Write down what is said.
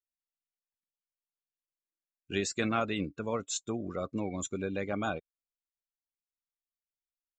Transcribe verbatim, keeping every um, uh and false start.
Risken hade inte varit stor att någon skulle lägga märke